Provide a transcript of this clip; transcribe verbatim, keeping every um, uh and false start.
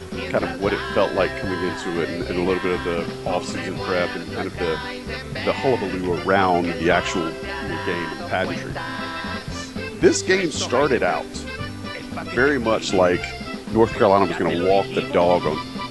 kind of what it felt like coming into it, and, and a little bit of the off-season prep and kind of the the hullabaloo around the actual game and pageantry. This game started out very much like North Carolina was going to walk the dog on